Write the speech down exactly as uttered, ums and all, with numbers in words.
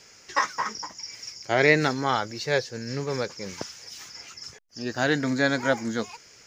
가렌 엄마 미샤 준누바 맞긴 이게 가렌 동자는 그라 부족